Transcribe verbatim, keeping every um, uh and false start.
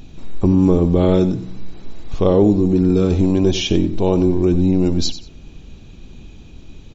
أما بعد فأعوذ بالله من الشيطان الرجيم بسم